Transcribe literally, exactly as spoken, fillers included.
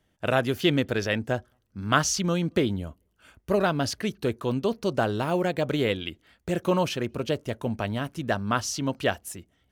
Radio Fiemme presenta Massimo Impegno, programma scritto e condotto da Laura Gabrielli per conoscere i progetti accompagnati da Massimo Piazzi,